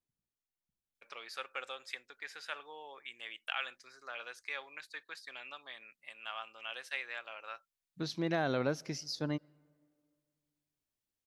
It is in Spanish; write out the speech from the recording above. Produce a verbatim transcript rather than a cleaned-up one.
retrovisor, perdón, siento que eso es algo inevitable, entonces la verdad es que aún no estoy cuestionándome en, en abandonar esa idea, la verdad. Pues mira, la verdad es que sí suena